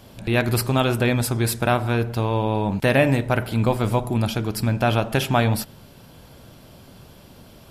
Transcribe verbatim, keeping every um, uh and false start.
Jak doskonale zdajemy sobie sprawę, to tereny parkingowe wokół naszego cmentarza też mają